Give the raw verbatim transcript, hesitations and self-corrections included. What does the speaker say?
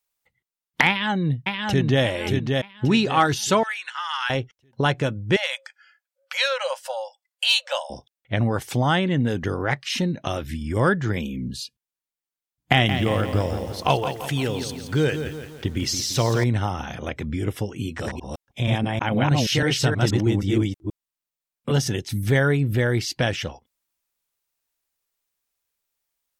And, and today, today, we are soaring high like a big, beautiful eagle, and we're flying in the direction of your dreams and, and your goals. Oh, it feels good to be soaring high like a beautiful eagle. And I, I want to share something with you. Listen, it's very, very special.